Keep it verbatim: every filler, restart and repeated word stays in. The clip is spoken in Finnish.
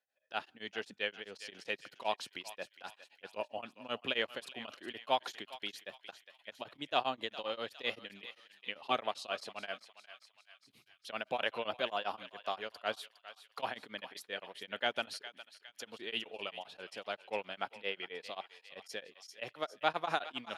New Jersey Devilsille seitsemänkymmentäkaksi pistettä, että on noin playoffista kummatkin yli kaksikymmentä pistettä, että vaikka mitä hankintoja olisi tehnyt, niin, niin harvassa olisi semmoinen, semmoinen pari-kolme pelaajahankintaa, jotka olisi kaksikymmentä pisteen eroisia. No käytännössä semmoisia ei ole olemassa, että sieltä kolme McDavidia saa, että se ehkä vähän vähän